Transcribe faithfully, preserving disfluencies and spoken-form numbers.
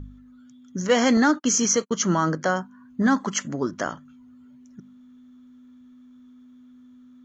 वह न किसी से कुछ मांगता न कुछ बोलता।